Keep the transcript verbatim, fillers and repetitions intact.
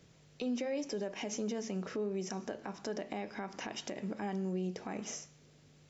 Injuries to the passengers and crew resulted after the aircraft touched the runway twice.